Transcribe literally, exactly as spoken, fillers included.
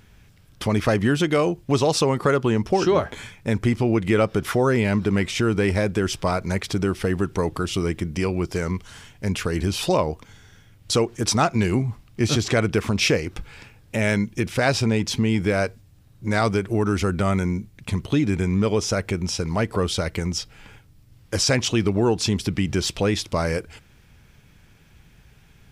twenty-five years ago was also incredibly important. Sure. And people would get up at four a.m. to make sure they had their spot next to their favorite broker so they could deal with him and trade his flow. So it's not new. It's just got a different shape. And it fascinates me that now that orders are done and completed in milliseconds and microseconds, essentially the world seems to be displaced by it.